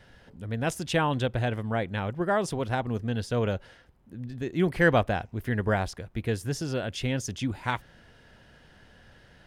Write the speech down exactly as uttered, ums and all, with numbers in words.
I mean, that's the challenge up ahead of him right now. Regardless of what's happened with Minnesota, you don't care about that if you're Nebraska, because this is a chance that you have